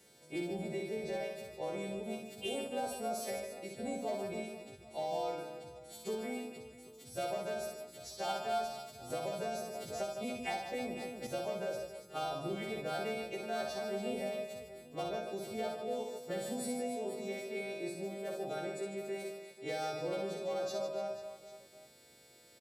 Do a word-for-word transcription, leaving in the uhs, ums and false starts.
ये मूवी देखने जाए और ये मूवी ए प्लस प्लस है, इतनी कॉमेडी और स्टोरी जबरदस्त, स्टारकास्ट जबरदस्त, सबकी एक्टिंग जबरदस्त। हाँ, मूवी के गाने इतना अच्छा नहीं है मगर उसकी आपको महसूस ही नहीं होती है कि इस मूवी में आपको गाने चाहिए थे या थोड़ा म्यूजिक और अच्छा होता।